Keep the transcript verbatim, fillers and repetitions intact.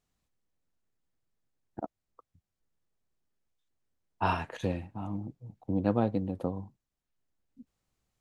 아, 그래. 아, 고민해봐야겠네, 너.